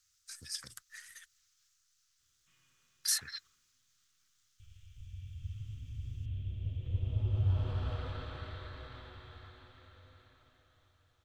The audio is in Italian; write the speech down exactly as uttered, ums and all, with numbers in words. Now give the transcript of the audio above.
Sì, sì. Sì, sì.